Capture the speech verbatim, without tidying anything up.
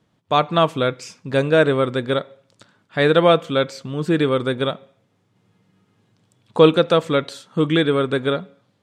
Patna floods Ganga river దగ్గర, Hyderabad floods Musi river దగ్గర, Kolkata floods Hooghly river దగ్గర,